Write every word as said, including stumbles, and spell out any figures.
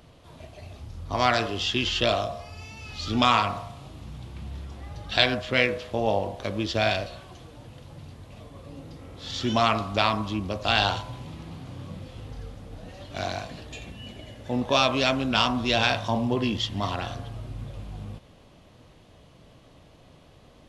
हमारा जो शिष्य श्रीमान एल्फ्रेड फोर्ड का विषय श्रीमान दाम जी बताया, उनको अभी हमें नाम दिया है अम्बरीश महाराज।